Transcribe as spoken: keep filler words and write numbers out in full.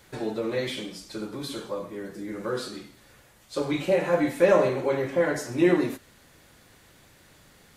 donations to the Booster Club here at the university. So we can't have you failing when your parents nearly